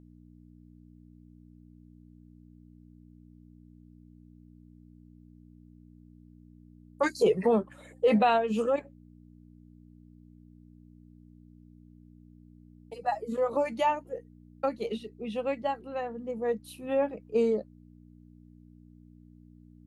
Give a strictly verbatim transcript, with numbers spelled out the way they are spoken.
Ok, bon. Et ben, je, re- eh ben, je regarde. Ok, je, je regarde la- les voitures et